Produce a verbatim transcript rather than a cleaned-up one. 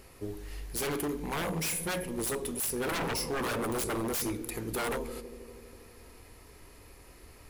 زي ما تقول ما مش فاكر بالظبط، بس غالبا مشهور يعني بالنسبه للناس اللي بتحب تقرا.